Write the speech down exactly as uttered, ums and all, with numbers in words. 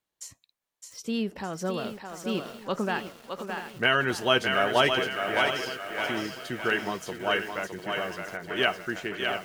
Steve Palazzolo. Steve, Steve, welcome back. Welcome back. Mariners legend. Mariners I like legend. it. I like it. Two, two great months of life back in two thousand ten. But yeah, appreciate it. Yeah.